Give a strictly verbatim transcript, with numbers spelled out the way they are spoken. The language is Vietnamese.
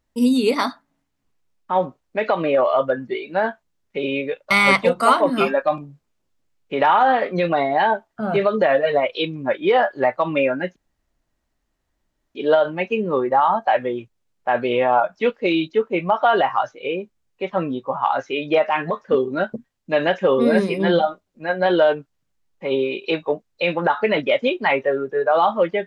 Cái gì hả? Không, mấy con mèo ở bệnh viện á, thì hồi À, ủa trước có có câu hả? chuyện là con, thì đó, nhưng mà á, cái Ờ. vấn đề đây là em nghĩ á, là con mèo nó chỉ lên mấy cái người đó, tại vì tại vì ờ, trước khi trước khi mất á là họ sẽ, cái thân nhiệt của họ sẽ gia tăng bất thường á, nên nó thường nó sẽ Ừ, nó ừ. lên nó nó lên. Thì em cũng em cũng đọc cái này, giả thiết này từ từ đâu đó thôi chứ